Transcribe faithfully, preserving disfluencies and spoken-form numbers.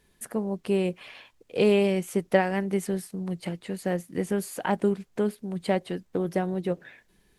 Es como que eh, se tragan de esos muchachos, as- de esos adultos muchachos, los llamo yo,